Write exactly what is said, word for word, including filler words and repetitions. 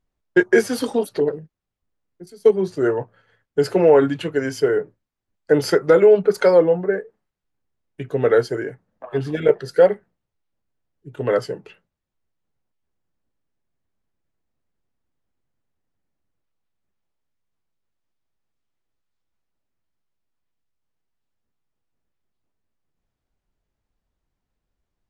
E- Es eso justo, güey. Es eso justo, Diego. Es como el dicho que dice, "Ense- dale un pescado al hombre y comerá ese día. Enséñale a pescar y comerá siempre".